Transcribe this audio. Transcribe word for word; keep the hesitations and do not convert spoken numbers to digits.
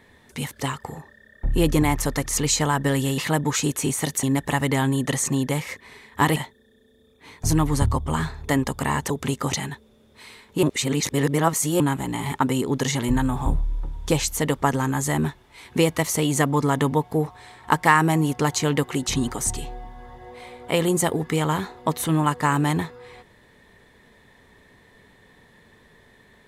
Zpěv ptáků. Jediné, co teď slyšela, byl jejich lebušící srdcí nepravidelný drsný dech a rychle. Znovu zakopla, tentokrát uplý kořen. Jen šilíř byl byla vsi unavené, aby ji udrželi na nohou. Těžce dopadla na zem, větev se jí zabodla do boku a kámen jí tlačil do klíční kosti. Eileen zaúpěla, odsunula kámen